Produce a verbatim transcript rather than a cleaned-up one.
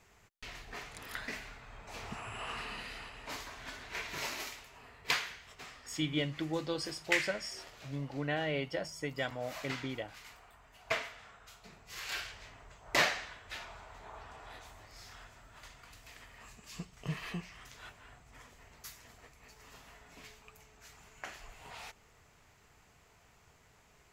Si bien tuvo dos esposas, ninguna de ellas se llamó Elvira.